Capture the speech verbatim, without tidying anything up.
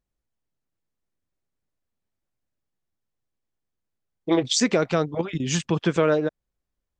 Mais tu sais qu'un qu'un gorille, juste pour te faire la,